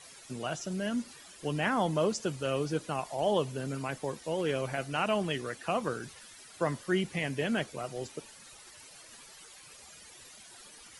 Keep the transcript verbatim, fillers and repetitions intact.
less in them. Well, now most of those, if not all of them in my portfolio, have not only recovered from pre-pandemic levels, but